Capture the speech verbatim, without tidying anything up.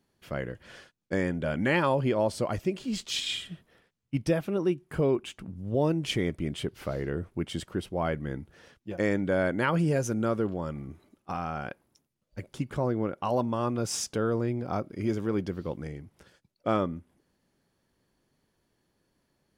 fighter. And uh, now he also, I think he's, ch- he definitely coached one championship fighter, which is Chris Weidman. Yeah. And uh, now he has another one. Uh, I keep calling one Alamana Sterling. Uh, he has a really difficult name. Um,